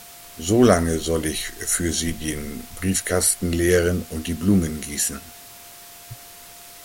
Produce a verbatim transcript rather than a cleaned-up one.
So lange soll ich für sie den Briefkasten leeren und die Blumen gießen.